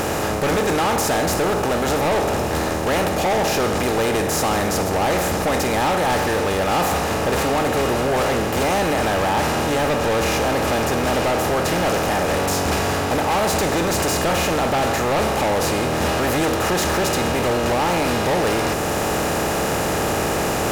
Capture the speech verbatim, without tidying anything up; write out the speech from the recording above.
But amid the nonsense, there were glimmers of hope. Rand Paul showed belated signs of life, pointing out accurately enough that if you want to go to war again in Iraq, you have a Bush and a Clinton and about fourteen other candidates. An honest-to-goodness discussion about drug policy revealed Chris Christie to be the lying bully